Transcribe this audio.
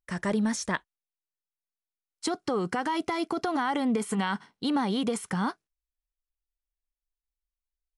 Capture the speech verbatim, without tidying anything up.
かかりました。ちょっと伺いたいことがあるんですが、今いいですか？